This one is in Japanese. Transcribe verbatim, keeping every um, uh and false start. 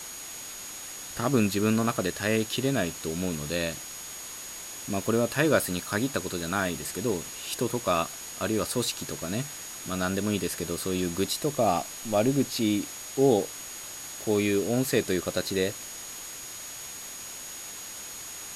多分自分の中で耐えきれないと思うので、まあこれはタイガースに限ったことじゃないですけど、人とかあるいは組織とかね、まあ何でもいいですけど、そういう愚痴とか悪口をこういう音声という形で